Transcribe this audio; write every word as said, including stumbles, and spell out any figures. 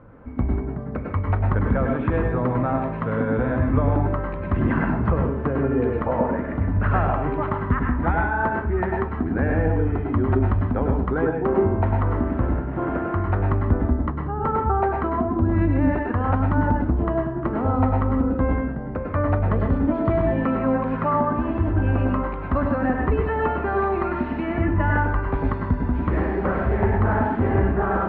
Wędkarze siedzą nad przeręblą. Ja to celuje worek. Takie płynęły już do sklepu. A to płynie trama ciemno. Leśnicy ścieli już choinki, bo coraz bliżej są już święta. Święta, święta, święta.